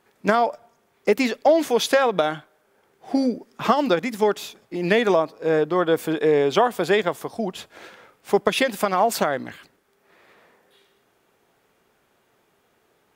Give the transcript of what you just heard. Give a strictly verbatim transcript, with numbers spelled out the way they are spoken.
Nou, het is onvoorstelbaar hoe handig, dit wordt in Nederland uh, door de uh, zorgverzekeraar vergoed, voor patiënten van Alzheimer.